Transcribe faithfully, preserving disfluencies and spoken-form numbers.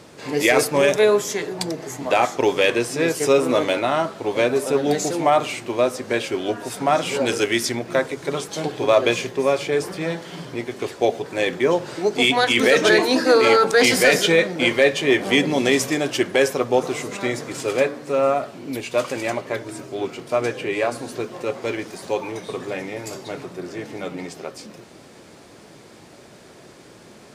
Не Ясно е, Луков марш. Да, проведе се с знамена, проведе се Луков марш, това си беше Луков марш, независимо как е кръстен, това беше това шествие, никакъв поход не е бил. И, и, вече, и, и, вече, и вече е видно наистина, че без работещ общински съвет а, нещата няма как да се получат. Това вече е ясно след първите сто дни управление на кмета Терзиев и на администрацията.